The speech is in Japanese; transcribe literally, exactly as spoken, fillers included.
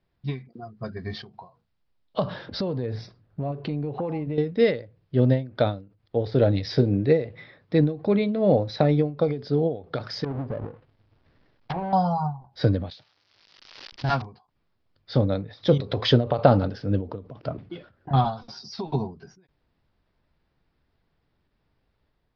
家なんかででしょうか？あ、そうです。ワーキングホリデーでよねんかんオーストラリアに住んで、で、残りのさん、よんかげつを学生ビザであ住んでました。あ、なるほど。そうなんです。ちょっいと特殊なパターンなんですよね、僕のパターン。いや、ああ、そうですね。